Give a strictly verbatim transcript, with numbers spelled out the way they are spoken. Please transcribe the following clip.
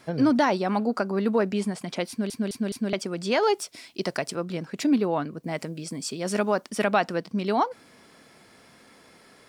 Ну да, я могу как бы любой бизнес начать с нуля, с нуля, с нуля, с нуля его делать, и такая, типа, блин, хочу миллион вот на этом бизнесе. Я заработ... зарабатываю этот миллион.